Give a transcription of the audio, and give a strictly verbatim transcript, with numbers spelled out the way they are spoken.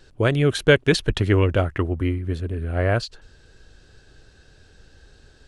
When do you expect this particular doctor will be visited? I asked.